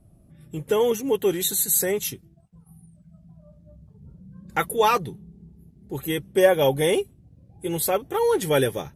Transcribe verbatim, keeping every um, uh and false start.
Então os motoristas se sentem acuado, porque pega alguém e não sabe para onde vai levar.